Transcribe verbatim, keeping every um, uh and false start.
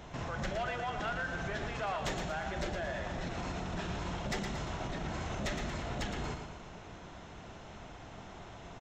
for two thousand one hundred fifty dollars back in the day.